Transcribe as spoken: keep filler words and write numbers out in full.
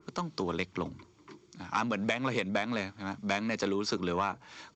ก็ต้องตัวเล็กลงอ่าเหมือนแบงค์เราเห็นแบงค์เลยใช่ไหมแบงค์เนี่ยจะรู้สึกเลยว่า